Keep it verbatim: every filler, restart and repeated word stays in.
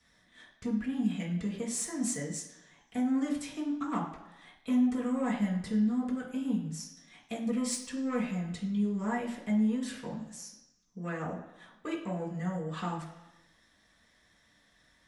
to bring him to his senses and lift him up and draw him to nobler aims and restore him to new life and usefulness. Well, we all know how